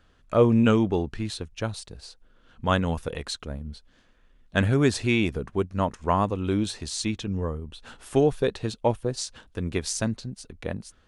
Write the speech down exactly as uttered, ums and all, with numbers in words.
"O noble piece of justice," mine author exclaims, "and who is he that would not rather lose his seat and robes, forfeit his office, than give sentence against